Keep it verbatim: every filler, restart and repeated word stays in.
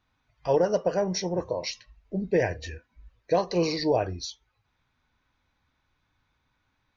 Haurà de pagar un sobrecost, un peatge, que altres usuaris.